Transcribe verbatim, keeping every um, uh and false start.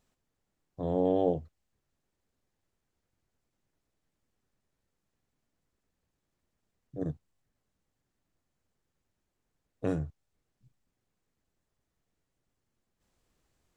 어, 응, 응.